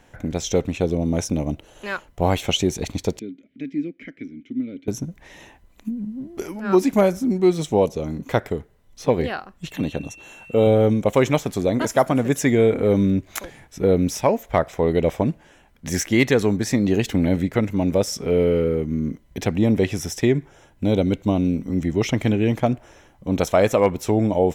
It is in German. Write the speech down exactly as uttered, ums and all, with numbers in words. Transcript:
Das stört mich ja so am meisten daran. Ja. Boah, ich verstehe es echt nicht, dass die, dass die so kacke sind. Tut mir leid. Das, ja. Muss ich mal jetzt ein böses Wort sagen. Kacke. Sorry, ja. Ich kann nicht anders. Ähm, was wollte ich noch dazu sagen? Was? Es gab mal eine witzige ähm, oh. ähm, South Park-Folge davon. Es geht ja so ein bisschen in die Richtung, ne? Wie könnte man was ähm, etablieren, welches System, ne? Damit man irgendwie Wohlstand generieren kann. Und das war jetzt aber bezogen auf